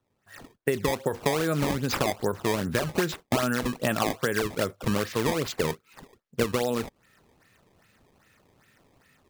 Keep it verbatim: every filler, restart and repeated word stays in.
They built portfolio management software for investors, owners, and operators of commercial real estate. Their goal is